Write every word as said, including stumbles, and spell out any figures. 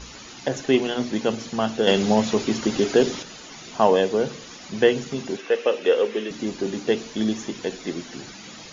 As criminals become smarter and more sophisticated, however, banks need to step up their ability to detect illicit activity.